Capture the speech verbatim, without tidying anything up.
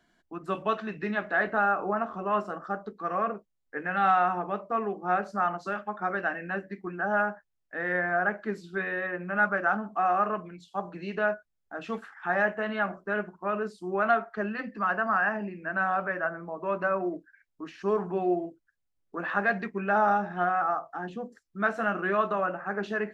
وتظبط لي الدنيا بتاعتها، وانا خلاص انا خدت القرار ان انا هبطل وهسمع نصايحك، هبعد عن الناس دي كلها. آه، اركز في ان انا ابعد عنهم، اقرب من صحاب جديده، اشوف حياه تانية مختلفه خالص. وانا اتكلمت مع ده مع اهلي ان انا هبعد عن الموضوع ده و- والشرب و- والحاجات دي كلها. ه- هشوف مثلا رياضه ولا حاجه شارك